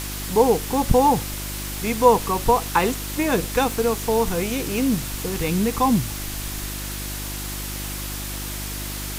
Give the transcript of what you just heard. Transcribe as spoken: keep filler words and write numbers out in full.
båke på. Vi båka på alt vi ørka for å få høyet inn før regnet kom.